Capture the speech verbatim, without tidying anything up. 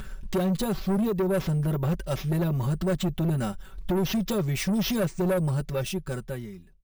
त्यांच्या सूर्यदेवासंदर्भात असलेल्या महत्त्वाची तुलना तुळशीच्या विष्णूशी असलेल्या महत्त्वाशी करता येईल.